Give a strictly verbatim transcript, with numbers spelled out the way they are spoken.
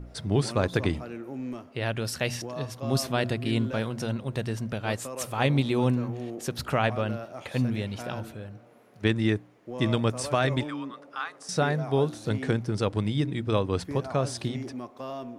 Es muss weitergehen. Ja, du hast recht, es muss weitergehen. Bei unseren unterdessen bereits zwei Millionen Subscribern können wir nicht aufhören. Wenn ihr die Nummer zwei Millionen und eins sein wollt, dann könnt ihr uns abonnieren, überall wo es Podcasts gibt.